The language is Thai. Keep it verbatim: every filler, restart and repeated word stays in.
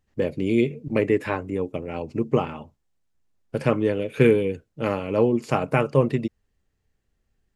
แบบนี้ไม่ได้ทางเดียวกับเราหรือเปล่าแล้วทำยังไงคืออ่าแล้วสารตั้งต้นที่ดี